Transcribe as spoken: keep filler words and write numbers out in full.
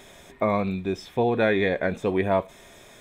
on this folder here, and so we have